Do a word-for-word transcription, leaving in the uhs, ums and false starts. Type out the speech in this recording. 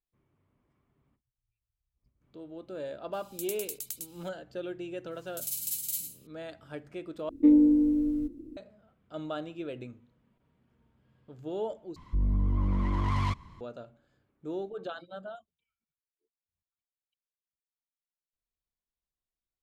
तो वो तो है। अब आप ये म- चलो ठीक है, थोड़ा सा मैं हट के कुछ और, अंबानी की वेडिंग, वो उस हुआ था, लोगों को जानना था।